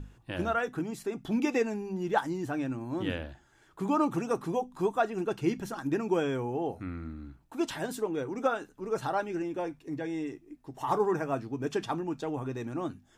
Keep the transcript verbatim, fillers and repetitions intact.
예. 그 나라의 금융 시스템이 붕괴되는 일이 아닌 이상에는 예. 그거는 그러니까 그거 그것까지 그러니까 개입해서는 안 되는 거예요. 음. 그게 자연스러운 거예요. 우리가 우리가 사람이 그러니까 굉장히 그 과로를 해가지고 며칠 잠을 못 자고 하게 되면은